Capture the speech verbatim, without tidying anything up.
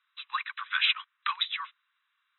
Like a professional. Post your